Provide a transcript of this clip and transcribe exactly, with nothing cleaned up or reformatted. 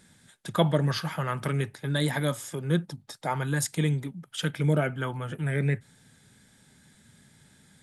تكبر مشروعها من عن طريق النت، لان اي حاجه في النت بتتعمل لها سكيلينج بشكل مرعب لو مش- من غير نت.